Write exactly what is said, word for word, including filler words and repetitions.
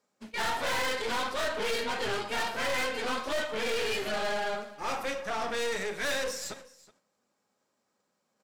Café d'une entreprise, maintenant le café d'une entreprise. Avec ta B V S.